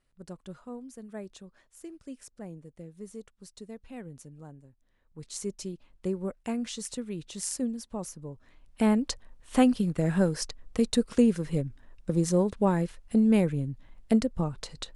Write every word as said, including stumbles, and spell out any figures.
But Doctor Holmes and Rachel simply explained that their visit was to their parents in London, which city they were anxious to reach as soon as possible, and, thanking their host, they took leave of him, of his old wife and Marian, and departed.